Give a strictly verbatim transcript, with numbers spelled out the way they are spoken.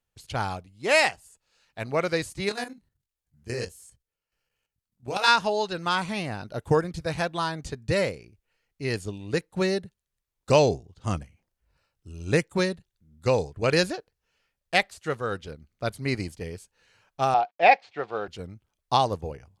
child. Yes. And what are they stealing? This. What I hold in my hand, according to the headline today, is liquid gold, honey. Liquid gold. What is it? Extra virgin. That's me these days. Uh, extra virgin olive oil.